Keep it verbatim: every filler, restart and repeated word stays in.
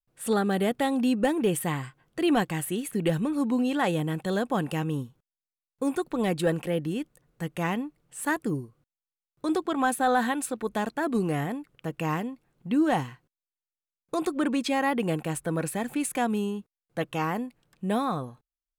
Selamat datang di Bank Desa. Terima kasih sudah menghubungi layanan telepon kami. Untuk pengajuan kredit, tekan satu. Untuk permasalahan seputar tabungan, tekan dua. Untuk berbicara dengan customer service kami, tekan nol.